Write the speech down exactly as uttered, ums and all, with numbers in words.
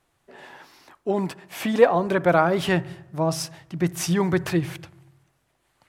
und viele andere Bereiche, was die Beziehung betrifft.